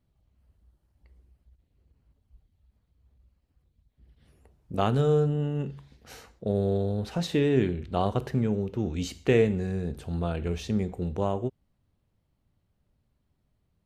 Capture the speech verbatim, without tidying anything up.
나는 어 사실 나 같은 경우도 이십 대에는 정말 열심히 공부하고